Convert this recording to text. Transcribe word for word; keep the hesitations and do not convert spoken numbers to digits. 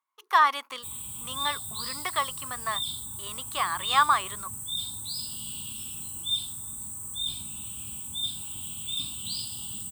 ഇക്കാര്യത്തിൽ നിങ്ങൾ ഉരുണ്ട് കളിക്കുമെന്ന് എനിക്ക് അറിയാമായിരുന്നു.